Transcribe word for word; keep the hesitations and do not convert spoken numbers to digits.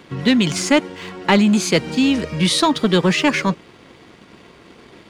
deux mille sept à l'initiative du Centre de recherche en